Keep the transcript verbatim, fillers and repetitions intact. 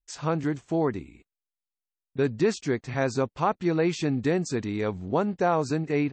six hundred forty. The district has a population density of one thousand eight